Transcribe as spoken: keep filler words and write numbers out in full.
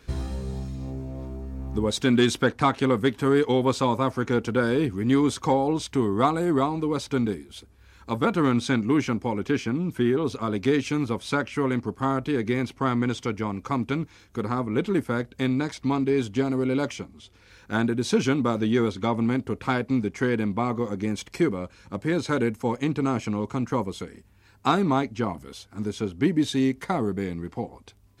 The West Indies' spectacular victory over South Africa today renews calls to rally round the West Indies. A veteran Saint Lucian politician feels allegations of sexual impropriety against Prime Minister John Compton could have little effect in next Monday's general elections. And a decision by the U S government to tighten the trade embargo against Cuba appears headed for international controversy. I'm Mike Jarvis, and this is B B C Caribbean Report.